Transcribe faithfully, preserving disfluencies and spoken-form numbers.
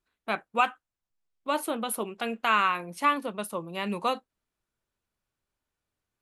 แบบวัดวัดส่วนผสมต่างๆช่างส่วนผสมอย่างเงี้ยหนูก็